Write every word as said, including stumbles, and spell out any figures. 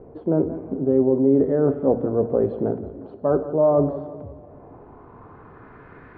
They will need air filter replacement. Spark plugs,